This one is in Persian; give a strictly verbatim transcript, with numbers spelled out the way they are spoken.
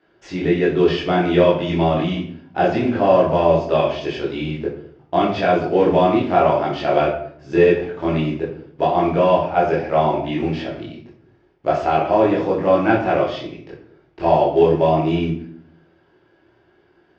سیله دشمن یا بیماری از این کار باز داشته شدید، آنچه از قربانی فراهم شود ذبح کنید و آنگاه از احرام بیرون شوید و سرهای خود را نتراشید تا قربانی